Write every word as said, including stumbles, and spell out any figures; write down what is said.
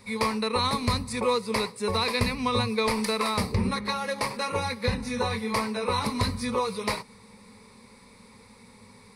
వండరా మంచి రోజులు వచ్చేదాకా నిమ్మలంగా ఉండరా ఉన్న కాడి ఉండరా గంజి దాగి వండరా మంచి రోజులు